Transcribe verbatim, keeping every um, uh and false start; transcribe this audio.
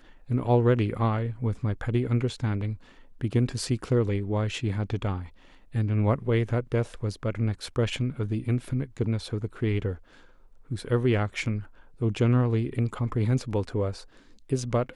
and already I, with my petty understanding, begin to see clearly why she had to die, and in what way that death was but an expression of the infinite goodness of the Creator, whose every action, though generally incomprehensible to us, is but